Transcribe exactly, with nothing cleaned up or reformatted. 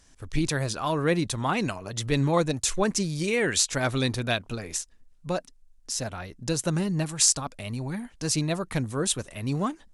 for Peter has already, to my knowledge, been more than twenty years travelling to that place. But, said I, does the man never stop anywhere? Does he never converse with anyone?